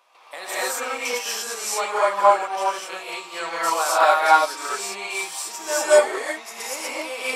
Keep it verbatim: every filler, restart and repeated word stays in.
And it's going to be interesting to see what kind of punishment eight-year-olds have received. Isn't that weird?